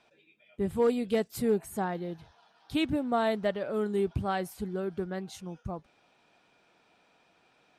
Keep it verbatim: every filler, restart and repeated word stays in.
Before you get too excited, keep in mind that it only applies to low-dimensional problems.